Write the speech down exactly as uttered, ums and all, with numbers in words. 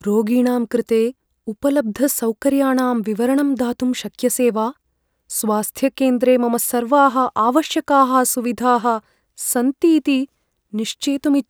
रोगिणां कृते उपलब्धसौकर्याणां विवरणं दातुं शक्यसे वा? स्वास्थ्यकेन्द्रे मम सर्वाः आवश्यकाः सुविधाः सन्तीति निश्चेतुम् इच्छामि।